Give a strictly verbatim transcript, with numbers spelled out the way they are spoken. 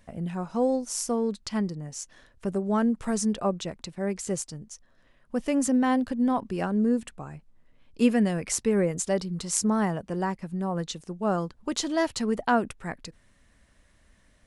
in her whole-souled tenderness for the one present object of her existence, were things a man could not be unmoved by, even though experience led him to smile at the lack of knowledge of the world which had left her without practical.